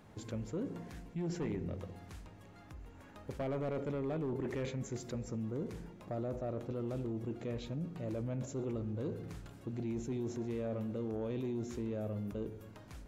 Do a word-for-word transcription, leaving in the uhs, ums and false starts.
Systems use ചെയ്യുന്നത്. പലതരത്തിലുള്ള lubrication systems ഉണ്ട്, പല തരത്തിലുള്ള ലൂബ്രിക്കേഷൻ എലമെൻസുകളുണ്ട്. ഇപ്പോൾ ഗ്രീസ് യൂസ് ചെയ്യാറുണ്ട്, ഓയിൽ യൂസ് ചെയ്യാറുണ്ട്,